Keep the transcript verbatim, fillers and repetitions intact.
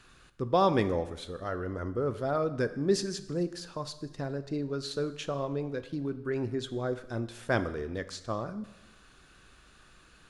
The bombing officer, I remember, vowed that Missus Blake's hospitality was so charming that he would bring his wife and family next time.